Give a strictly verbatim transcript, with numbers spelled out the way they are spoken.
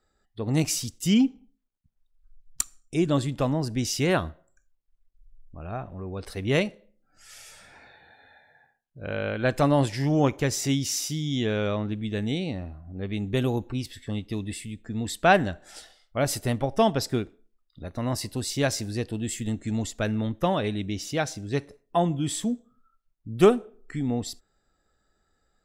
Donc Next City est dans une tendance baissière. Voilà, on le voit très bien. Euh, la tendance du jour est cassée ici euh, en début d'année. On avait une belle reprise puisqu'on était au-dessus du Kumo span. Voilà, c'était important parce que la tendance est haussière si vous êtes au-dessus d'un Kumo span montant et elle est baissière si vous êtes en dessous de Kumo span.